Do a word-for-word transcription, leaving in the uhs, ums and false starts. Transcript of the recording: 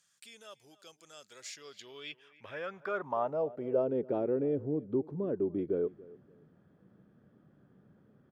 ટર્કીના ભૂકંપના દ્રશ્યો જોઈ ભયંકર માનવ પીડાને કારણે હું દુઃખમાં ડૂબી ગયો.